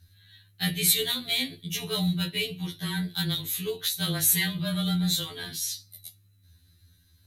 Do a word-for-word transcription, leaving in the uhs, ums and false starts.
Addicionalment, juga un paper important en el flux de la selva de l'Amazones.